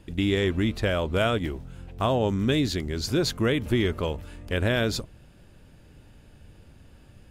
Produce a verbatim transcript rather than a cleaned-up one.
D A retail value. How amazing is this great vehicle? It has